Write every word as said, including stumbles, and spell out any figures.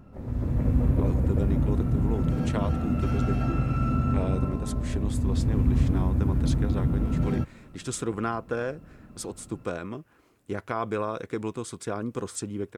U tebe, Nikolo, tak to bylo od počátku, u tebe, Zdeňku, tam je ta zkušenost vlastně odlišná od té mateřské a základní školy. Když to srovnáte s odstupem, jaká byla, jaké bylo to sociální prostředí, ve